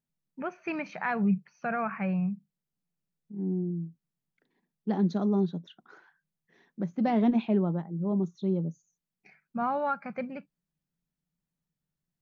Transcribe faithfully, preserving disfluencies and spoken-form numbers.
بصي مش قوي بصراحة يعني. مم. لا ان شاء الله انا شاطره. بس تبقى اغاني حلوه بقى اللي هو مصريه بس. ما هو كاتب لك